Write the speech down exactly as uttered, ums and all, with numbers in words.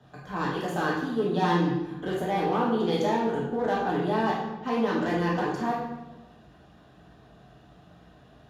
หลักฐานเอกสารที่ยืนยันหรือแสดงว่ามีนายจ้างหรือผู้รับอนุญาตให้นำแรงงานต่างชาติ